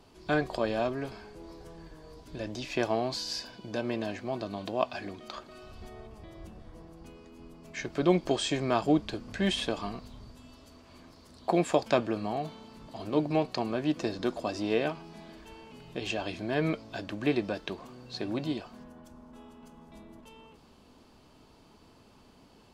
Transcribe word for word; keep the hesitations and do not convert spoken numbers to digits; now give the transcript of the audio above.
Incroyable la différence d'aménagement d'un endroit à l'autre. Je peux donc poursuivre ma route plus serein, confortablement, en augmentant ma vitesse de croisière, et j'arrive même à doubler les bateaux, c'est vous dire.